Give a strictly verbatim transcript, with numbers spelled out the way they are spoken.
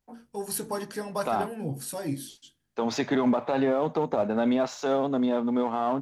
ou você pode criar um batalhão Tá. novo, só isso. Então você criou um batalhão, então tá. daí Na minha ação, na minha, no meu round,